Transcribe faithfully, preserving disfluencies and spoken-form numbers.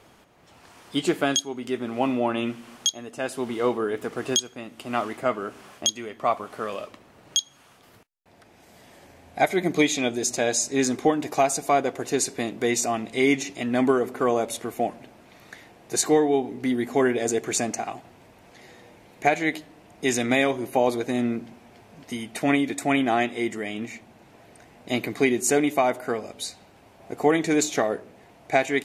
Each offense will be given one warning, and the test will be over if the participant cannot recover and do a proper curl-up. After completion of this test, it is important to classify the participant based on age and number of curl-ups performed. The score will be recorded as a percentile. Patrick is a male who falls within the twenty to twenty-nine age range and completed seventy-five curl-ups. According to this chart, Patrick